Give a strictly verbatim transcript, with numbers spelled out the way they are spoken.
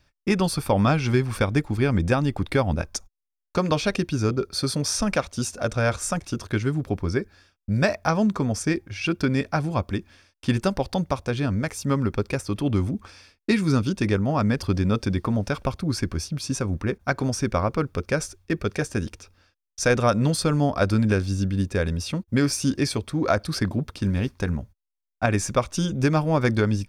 et dans ce format, je vais vous faire découvrir mes derniers coups de cœur en date. Comme dans chaque épisode, ce sont cinq artistes à travers cinq titres que je vais vous proposer, mais avant de commencer, je tenais à vous rappeler qu'il est important de partager un maximum le podcast autour de vous, et je vous invite également à mettre des notes et des commentaires partout où c'est possible si ça vous plaît, à commencer par Apple Podcasts et Podcast Addict. Ça aidera non seulement à donner de la visibilité à l'émission, mais aussi et surtout à tous ces groupes qui le méritent tellement. Allez, c'est parti, démarrons avec de la musique